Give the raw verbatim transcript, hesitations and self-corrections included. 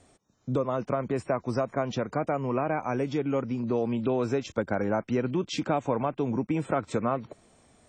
Donald Trump este acuzat că a încercat anularea alegerilor din două mii douăzeci pe care le-a pierdut și că a format un grup infracțional